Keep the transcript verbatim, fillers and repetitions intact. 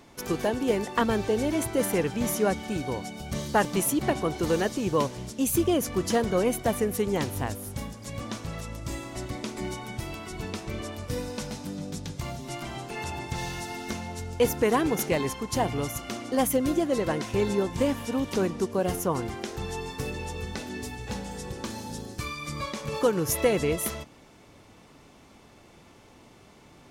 Tú también a mantener este servicio activo. Participa con tu donativo y sigue escuchando estas enseñanzas. Esperamos que al escucharlos, la semilla del Evangelio dé fruto en tu corazón. Con ustedes,